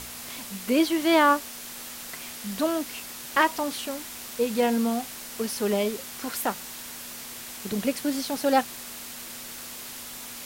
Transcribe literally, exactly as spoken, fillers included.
des U V A. Donc attention également au soleil pour ça. Donc l'exposition solaire